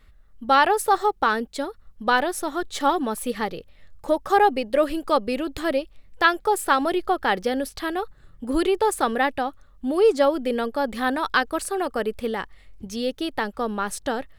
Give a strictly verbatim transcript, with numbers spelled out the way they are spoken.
ବାରଶହ ପାଞ୍ଚ - ବାରଶହ ଛଅ ମସିହାରେ ଖୋଖର ବିଦ୍ରୋହୀଙ୍କ ବିରୁଦ୍ଧରେ ତାଙ୍କ ସାମରିକ କାର୍ଯ୍ୟାନୁଷ୍ଠାନ, ଘୁରିଦ ସମ୍ରାଟ ମୁଇଜଉଦ୍ଦିନଙ୍କ ଧ୍ୟାନ ଆକର୍ଷଣ କରିଥିଲା, ଯିଏକି ତାଙ୍କ ମାଷ୍ଟର